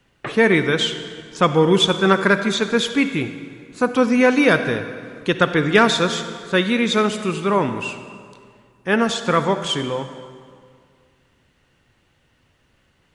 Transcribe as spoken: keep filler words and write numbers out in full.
Χέριδες, θα μπορούσατε να κρατήσετε σπίτι, θα το διαλύατε και τα παιδιά σας θα γύριζαν στους δρόμους. Ένα στραβό ξύλο